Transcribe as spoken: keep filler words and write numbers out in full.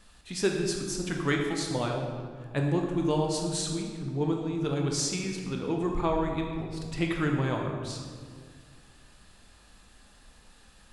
She said this with such a grateful smile, and looked withal so sweet and womanly that I was seized with an overpowering impulse to take her in my arms.